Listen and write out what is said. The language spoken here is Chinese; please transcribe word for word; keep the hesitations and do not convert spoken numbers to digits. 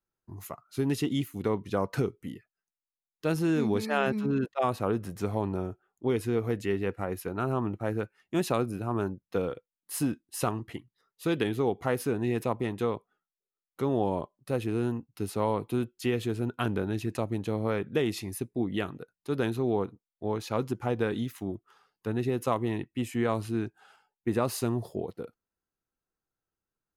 法，所以那些衣服都比较特别。但是我现在就是到小日子之后呢，我也是会接一些拍摄。那他们的拍摄，因为小日子他们的是商品，所以等于说我拍摄的那些照片就跟我在学生的时候就是接学生案的那些照片就会类型是不一样的。就等于说我我小日子拍的衣服的那些照片必须要是比较生活的。